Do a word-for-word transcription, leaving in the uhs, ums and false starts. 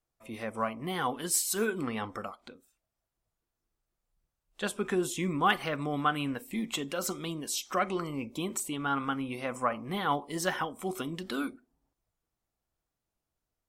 you have right now is certainly unproductive. Just because you might have more money in the future doesn't mean that struggling against the amount of money you have right now is a helpful thing to do.